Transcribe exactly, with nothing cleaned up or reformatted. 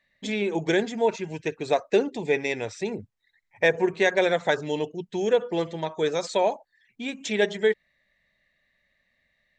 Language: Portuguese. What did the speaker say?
de- o grande motivo de ter que usar tanto veneno assim é porque a galera faz monocultura, planta uma coisa só e tira a